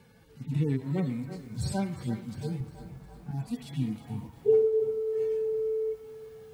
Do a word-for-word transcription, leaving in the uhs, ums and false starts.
You can hear it ring at the same frequency at its beautiful.